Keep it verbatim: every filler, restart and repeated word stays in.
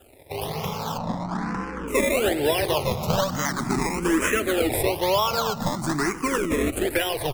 Right on the top, Chevrolet Silverado comes in April two thousand.